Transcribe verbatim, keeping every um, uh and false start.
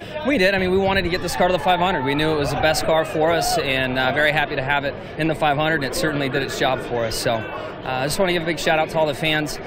We did. I mean, we wanted to get this car to the five hundred. We knew it was the best car for us, and uh, very happy to have it in the five hundred, and it certainly did its job for us. So uh, I just want to give a big shout out to all the fans